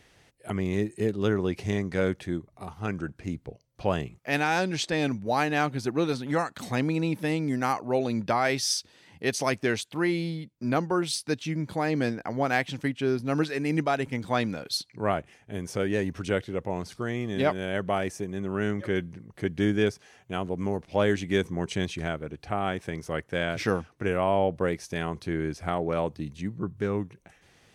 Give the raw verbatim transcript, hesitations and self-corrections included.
I mean, it, it literally can go to a hundred people playing. And I understand why now, because it really doesn't, you aren't claiming anything. You're not rolling dice. It's like there's three numbers that you can claim and one action for each of those numbers, and anybody can claim those. Right. And so, yeah, you project it up on a screen, and yep. everybody sitting in the room yep. could could do this. Now, the more players you get, the more chance you have at a tie, things like that. Sure. But it all breaks down to is how well did you build